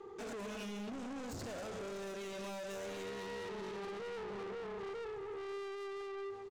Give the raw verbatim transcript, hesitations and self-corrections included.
ശബരിമലയിൽ